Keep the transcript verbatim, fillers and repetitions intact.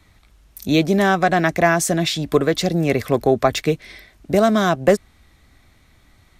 Jediná vada na kráse naší podvečerní rychlokoupačky byla má bez